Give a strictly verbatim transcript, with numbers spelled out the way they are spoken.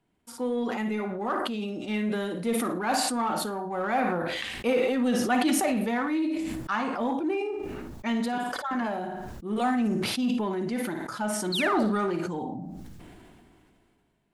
school and they're working in the different restaurants or wherever. It, it was, like you say, very eye-opening and just kind of learning people and different customs. It was really cool.